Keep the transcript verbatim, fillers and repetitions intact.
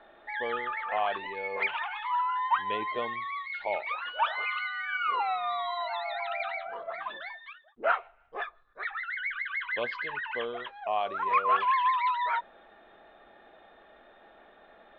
for audio. Make them talk. Bustin' Fur Audio.